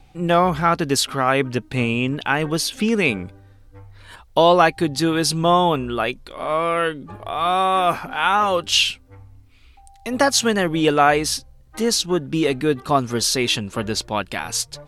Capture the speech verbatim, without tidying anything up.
know how to describe the pain I was feeling. All I could do is moan like, "Argh, ah, ouch." And that's when I realized this would be a good conversation for this podcast.